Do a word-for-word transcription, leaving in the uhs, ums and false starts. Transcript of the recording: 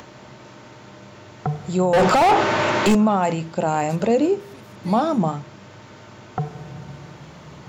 Йока і Марі Краймбрері – мама.